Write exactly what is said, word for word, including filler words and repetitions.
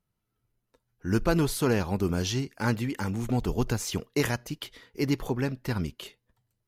Le panneau solaire endommagé induit un mouvement de rotation erratique et des problèmes thermiques.